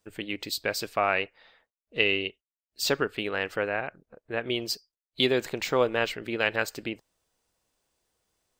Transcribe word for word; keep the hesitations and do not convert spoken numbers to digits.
for you to specify a separate V LAN for that. That means either the control and management V LAN has to be